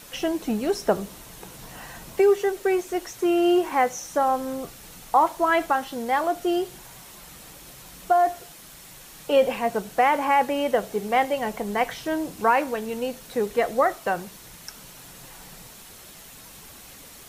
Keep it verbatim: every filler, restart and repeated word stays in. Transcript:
to use them. Fusion three sixty has some offline functionality, but it has a bad habit of demanding a connection right when you need to get work done.